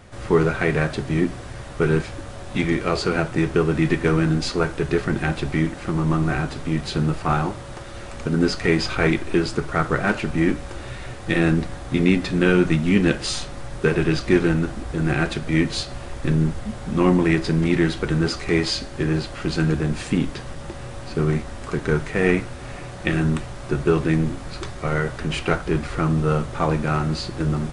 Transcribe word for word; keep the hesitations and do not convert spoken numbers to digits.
for the height attribute, but if you also have the ability to go in and select a different attribute from among the attributes in the file. But in this case, height is the proper attribute, and you need to know the units that it is given in the attributes. And normally it's in meters, but in this case it is presented in feet. So we click OK, and the buildings are constructed from the polygons in the